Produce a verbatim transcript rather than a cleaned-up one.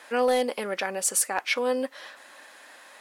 in Regina, Saskatchewan.